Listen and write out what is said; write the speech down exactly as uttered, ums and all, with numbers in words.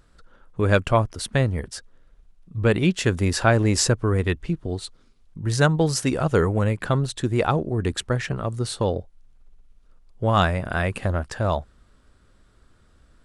who have taught the Spaniards. But each of these highly separated peoples resembles the other when it comes to the outward expression of the soul. Why, I cannot tell.